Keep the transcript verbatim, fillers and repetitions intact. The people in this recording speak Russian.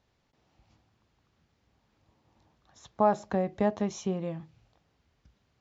спасская пятая серия